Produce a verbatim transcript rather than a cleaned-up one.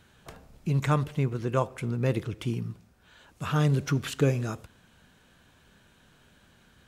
in company with the doctor and the medical team, behind the troops going up.